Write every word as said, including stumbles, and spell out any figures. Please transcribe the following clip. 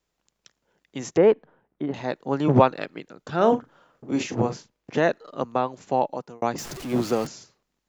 Instead, it had only one admin account, which was shared among four authorized users.